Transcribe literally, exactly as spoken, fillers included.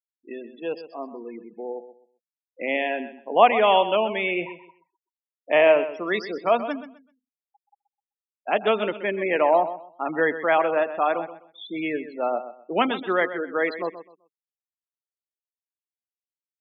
is just unbelievable. And a lot of y'all know me as Teresa's husband. That doesn't offend me at all. I'm very proud of that title. She is uh, the women's director at Grace. Most